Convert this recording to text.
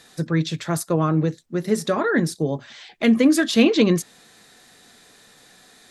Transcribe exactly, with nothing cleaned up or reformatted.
a breach of trust go on with, with his daughter in school, and things are changing. And